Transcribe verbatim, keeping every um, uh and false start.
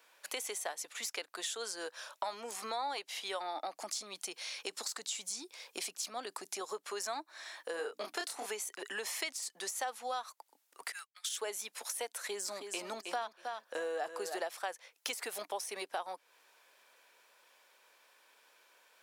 C'est ça, c'est plus quelque chose en mouvement et puis en, en continuité. Et pour ce que tu dis, effectivement, le côté reposant, euh, on peut trouver le fait de savoir qu'on choisit pour cette raison, raison et non et pas, non pas euh, à euh, cause de la phrase « Qu'est-ce que vont penser mes parents ?»